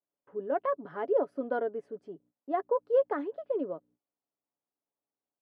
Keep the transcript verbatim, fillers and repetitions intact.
ଫୁଲଟା ଭାରି ଅସୁନ୍ଦର ଦିଶୁଛି। ୟାକୁ କିଏ କାହିଁକି କିଣିବ?